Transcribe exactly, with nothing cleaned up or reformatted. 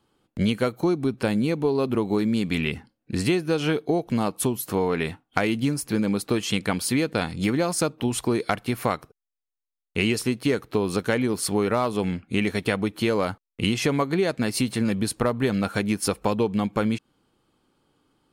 Никакой бы то ни было другой мебели. Здесь даже окна отсутствовали, а единственным источником света являлся тусклый артефакт. И если те, кто закалил свой разум или хотя бы тело, еще могли относительно без проблем находиться в подобном помещении,